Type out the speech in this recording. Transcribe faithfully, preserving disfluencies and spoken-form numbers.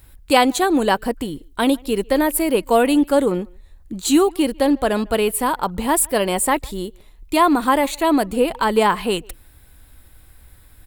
त्यांच्या मुलाखती आणि कीर्तनाचे रेकॉर्डिंग करून ज्यू कीर्तन परंपरेचा अभ्यास करण्यासाठी त्या महाराष्ट्रामध्ये आल्या आहेत.